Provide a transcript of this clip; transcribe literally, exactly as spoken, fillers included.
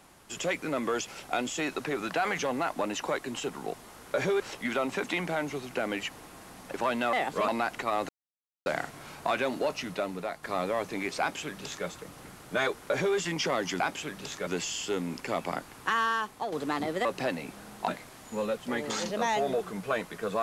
To take the numbers and see that the people, the damage on that one is quite considerable. Uh, who, you've done fifteen pounds worth of damage, if I know, yeah, right, on that car there. I don't know what you've done with that car there. I think it's absolutely disgusting. Now, uh, who is in charge of absolutely disgusting this um, car park? Ah, uh, older man over there. A Penny. I, well, let's make oh, a, a formal complaint because I